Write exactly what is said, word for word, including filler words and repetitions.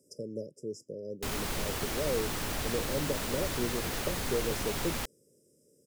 tend not to respond in a positive way, and they end up not being as effective as they could.